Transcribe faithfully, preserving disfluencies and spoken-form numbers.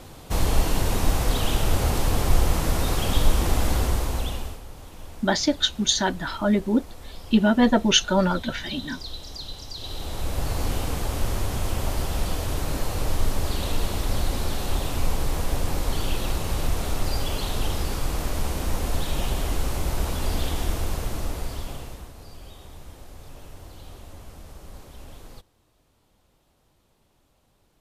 Va ser expulsat de Hollywood i va haver de buscar una altra feina.